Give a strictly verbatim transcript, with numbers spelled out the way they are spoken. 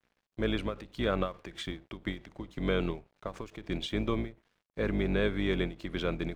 μελισματική ανάπτυξη του ποιητικού κειμένου καθώς και την σύντομη ερμηνεύει η ελληνική βυζαντινή